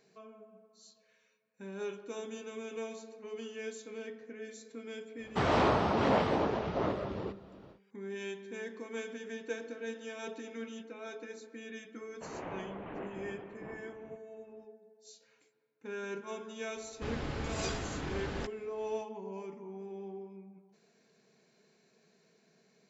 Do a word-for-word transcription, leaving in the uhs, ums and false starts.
per Dominum nostrum Iesum Christum Filium, qui tecum vivit et regnat in unitate Spiritus Sancti et Deus, per omnia saecula saeculorum.